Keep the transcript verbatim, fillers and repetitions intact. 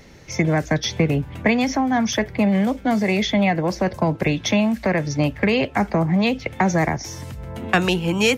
dvadsaťštyri. Priniesol nám všetkým nutnosť riešenia dôsledkov príčin, ktoré vznikli, a to hneď a zaraz. A my hneď